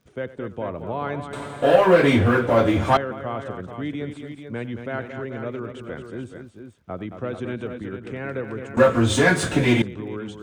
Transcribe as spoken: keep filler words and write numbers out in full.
affect their bottom lines, already hurt by the higher cost of ingredients, manufacturing, and other expenses. Uh, the president of Beer Canada represents Canadian brewers